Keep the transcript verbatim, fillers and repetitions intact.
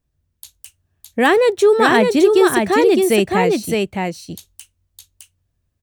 Ranar Juma'a jirgin su Khalid zai tashi.